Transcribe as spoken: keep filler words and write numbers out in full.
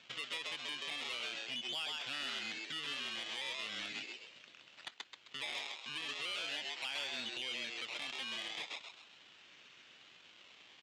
the better diseases, implied terms, human involvement, that the employer wants fired employees for something that